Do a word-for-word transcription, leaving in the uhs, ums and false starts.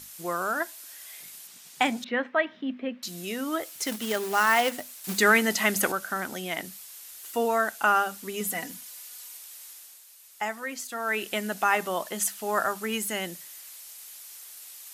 were. And just like he picked you to be alive during the times that we're currently in, for a reason. Every story in the Bible is for a reason.